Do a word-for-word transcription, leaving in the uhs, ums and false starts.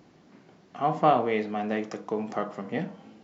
How Far away IS Mandai Tekong Park from here